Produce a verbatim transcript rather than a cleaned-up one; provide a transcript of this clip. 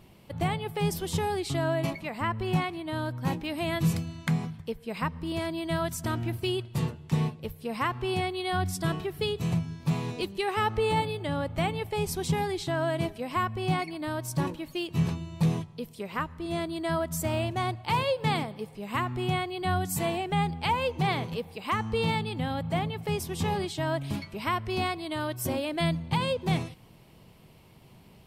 But then your face will surely show it. If you're happy and you know it, clap your hands. If you're happy and you know it, stomp your feet. If you're happy and you know it, stomp your feet. If you're happy and you know it, then your face will surely show it. If you're happy and you know it, stomp your feet. If you're happy and you know it, say amen, amen. If you're happy and you know it, say amen, amen. If you're happy and you know it, then your face will surely show it. If you're happy and you know it, say amen, amen.